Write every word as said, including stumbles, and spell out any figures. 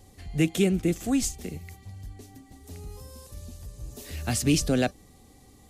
de quien te fuiste. ¿Has visto la